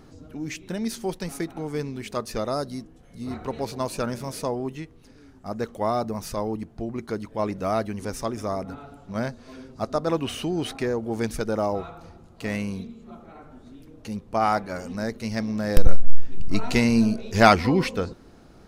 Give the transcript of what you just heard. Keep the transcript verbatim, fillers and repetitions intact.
O extremo esforço tem feito o governo do estado do Ceará de, de proporcionar ao cearense uma saúde adequada, uma saúde pública de qualidade, universalizada, não é? A tabela do SUS, que é o governo federal quem, quem paga, né, quem remunera e quem reajusta,